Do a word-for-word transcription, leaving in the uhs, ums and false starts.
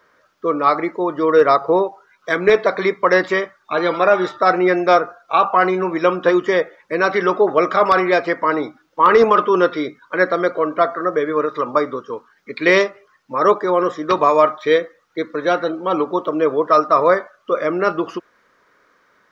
તો નાગરિકો જોડે રાખો, એમને તકલીફ પડે છે। આજે અમારા વિસ્તારની અંદર આ પાણીનું વિલંબ થયું છે, એનાથી લોકો વલખા મારી રહ્યા છે, પાણી પાણી મળતું નથી અને તમે કોન્ટ્રાક્ટરને બે બે વર્ષ લંબાઈ દો છો। એટલે મારો કહેવાનો સીધો ભાવાર્થ છે કે પ્રજાતંત્રમાં લોકો તમને વોટ આલતા હોય તો એમના દુઃખ